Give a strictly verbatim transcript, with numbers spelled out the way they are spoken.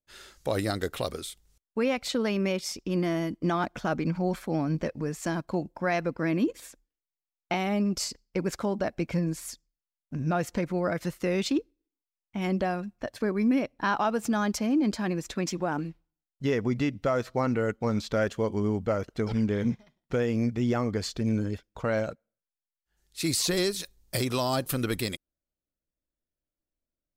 by younger clubbers? We actually met in a nightclub in Hawthorne that was uh, called Grabber Grannies, and it was called that because most people were over thirty, and uh, that's where we met. Uh, I was nineteen and Tony was twenty-one. Yeah, we did both wonder at one stage what we were both doing then, being the youngest in the crowd. She says he lied from the beginning.